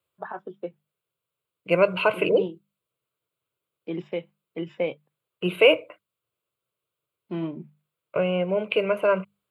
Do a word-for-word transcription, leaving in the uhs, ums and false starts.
بحرف الف. جماد بحرف الايه؟ الف. الفاء. الفاء. امم ممكن مثلا